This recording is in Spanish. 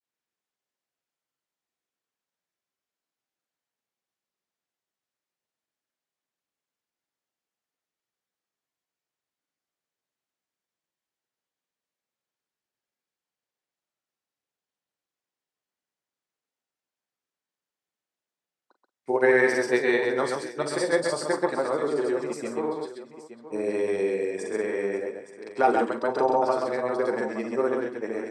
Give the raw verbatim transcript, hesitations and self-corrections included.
Pues, eh, no sé, no sé, no sé, porque más o menos yo llevo mis tiempos, eh, este, claro, yo me encuentro más o menos dependiendo del, del,